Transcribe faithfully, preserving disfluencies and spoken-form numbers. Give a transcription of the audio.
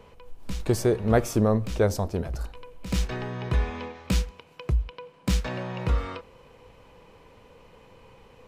que c'est maximum quinze centimètres.